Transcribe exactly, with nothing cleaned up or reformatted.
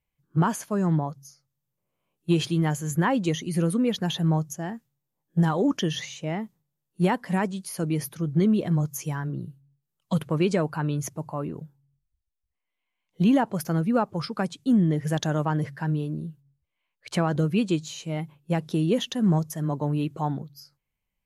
ma swoją moc. Jeśli nas znajdziesz i zrozumiesz nasze moce, nauczysz się, jak radzić sobie z trudnymi emocjami, odpowiedział kamień spokoju. Lila postanowiła poszukać innych zaczarowanych kamieni. Chciała dowiedzieć się, jakie jeszcze moce mogą jej pomóc.